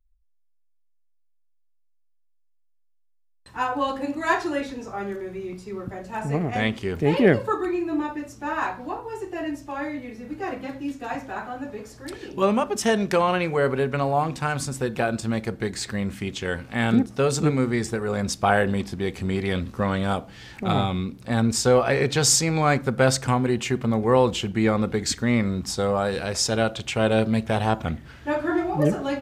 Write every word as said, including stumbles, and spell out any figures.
Uh, well, congratulations on your movie. You two were fantastic. Wow. Thank you. Thank, thank you. you for bringing the Muppets back. What was it that inspired you to say, we got to get these guys back on the big screen? Well, the Muppets hadn't gone anywhere, but it had been a long time since they'd gotten to make a big screen feature. And those are the movies that really inspired me to be a comedian growing up. Mm-hmm. um, and so I, it just seemed like the best comedy troupe in the world should be on the big screen. So I, I set out to try to make that happen. Now, Kermit, what was yep. it like